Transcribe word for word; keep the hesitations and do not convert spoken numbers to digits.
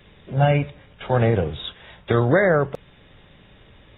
night tornadoes. They're rare, but